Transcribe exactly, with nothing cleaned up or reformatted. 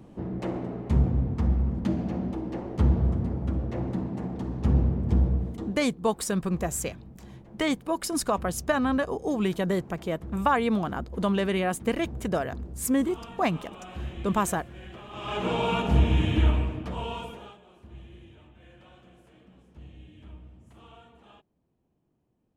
Dateboxen punkt se. Dateboxen skapar spännande och olika dejtpaket varje månad och de levereras direkt till dörren. Smidigt och enkelt. De passar